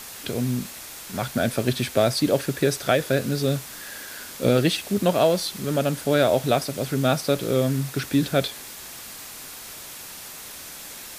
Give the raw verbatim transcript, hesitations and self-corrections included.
Und macht mir einfach richtig Spaß. Sieht auch für P S drei Verhältnisse äh, richtig gut noch aus, wenn man dann vorher auch Last of Us Remastered ähm, gespielt hat.